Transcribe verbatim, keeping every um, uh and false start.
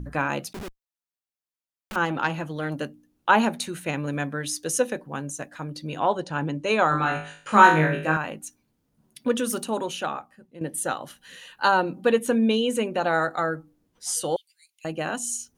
guides. Time I have learned that I have two family members, specific ones that come to me all the time, and they are my primary guides, which was a total shock in itself. Um, but it's amazing that our our soul, I guess,